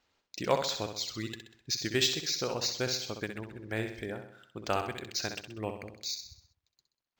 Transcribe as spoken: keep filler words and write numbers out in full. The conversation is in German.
Die Oxford Street ist die wichtigste Ost-West-Verbindung in Mayfair und damit im Zentrum Londons.